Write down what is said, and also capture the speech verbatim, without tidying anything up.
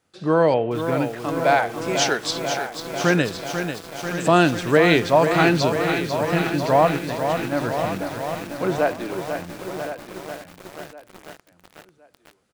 girl was going to come back. T-shirts, T-shirts, printed, printed, printed, funds raised, all raised, kinds of things. And drawn, drawn, never came back. What does that do? What does that do?